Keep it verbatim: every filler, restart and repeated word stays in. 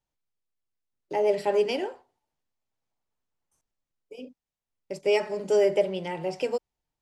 ¿La del jardinero? Sí. Estoy a punto de terminarla. Es que voy